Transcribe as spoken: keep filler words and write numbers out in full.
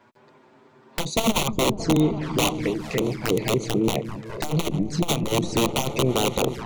學生話俾我知話離境係喺粉嶺，但係唔知有冇小巴經嗰度